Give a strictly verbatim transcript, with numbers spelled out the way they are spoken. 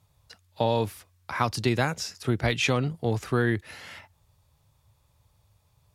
of how to do that through Patreon or through